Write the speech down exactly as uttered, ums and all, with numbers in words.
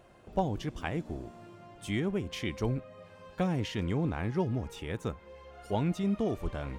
爆汁排骨、绝味翅中、盖式牛腩肉末茄子、黄金豆腐等